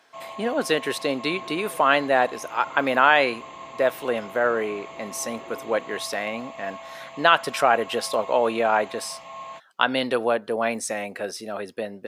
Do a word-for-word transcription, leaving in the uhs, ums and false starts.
You know what's interesting? Do you do you find that is I, I mean I definitely am very in sync with what you're saying, and not to try to just talk. Oh yeah, I just I'm into what Dwayne's saying because you know he's been